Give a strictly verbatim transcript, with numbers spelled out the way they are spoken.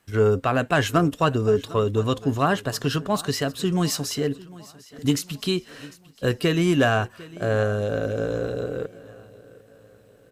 par la page vingt-trois de votre, de votre ouvrage, parce que je pense que c'est absolument essentiel d'expliquer euh, quelle est la... Euh,